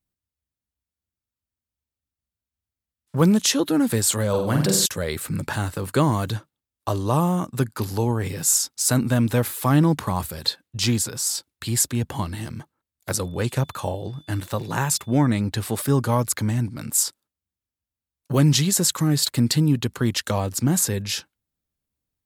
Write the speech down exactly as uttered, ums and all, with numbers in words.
When the children of Israel went astray from the path of God, Allah the Glorious sent them their final prophet, Jesus, peace be upon him, as a wake-up call and the last warning to fulfill God's commandments. When Jesus Christ continued to preach God's message,